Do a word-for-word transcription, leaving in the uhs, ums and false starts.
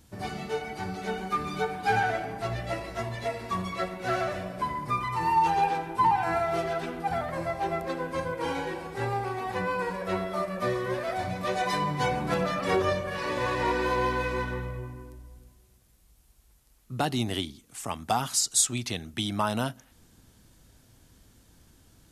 Badinerie from Bach's Suite in B minor,